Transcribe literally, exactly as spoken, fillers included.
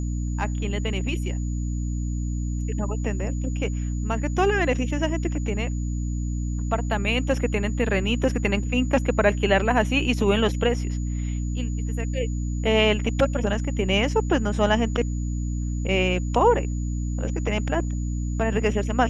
¿a quién les beneficia? Si me hago entender, porque más que todo le beneficia a esa gente que tiene apartamentos, que tienen terrenitos, que tienen fincas, que para alquilarlas así y suben los precios. Y, y usted sabe que eh, el tipo de personas que tiene eso, pues no son la gente eh, pobre, son los que tienen plata para enriquecerse más.